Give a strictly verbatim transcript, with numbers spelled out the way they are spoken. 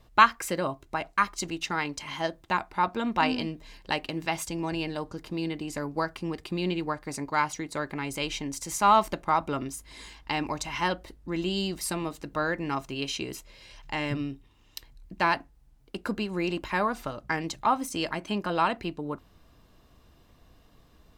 backs it up by actively trying to help that problem by mm. in like investing money in local communities or working with community workers and grassroots organisations to solve the problems um, or to help relieve some of the burden of the issues, um, that it could be really powerful. And obviously I think a lot of people would